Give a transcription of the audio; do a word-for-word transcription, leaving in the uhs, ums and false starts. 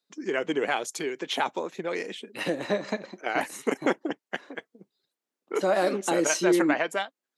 you know, the new house to the Chapel of Humiliation. uh, so I, so I that, assume, that's where my head's at?